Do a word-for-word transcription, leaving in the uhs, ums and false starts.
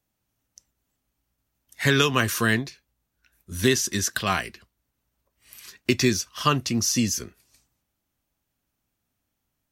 Hello, my friend. This is Clyde. It is hunting season.